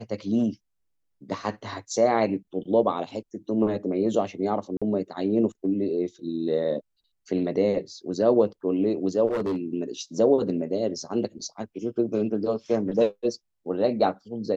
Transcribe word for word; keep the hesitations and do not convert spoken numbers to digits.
كتكليف، ده حتى هتساعد الطلاب على حته ان هم يتميزوا عشان يعرفوا ان هم يتعينوا في كل في ال- في المدارس. وزود كل وزود الم- زود المدارس، عندك مساحات كتير تقدر انت تزود فيها المدارس ونرجع فصول زي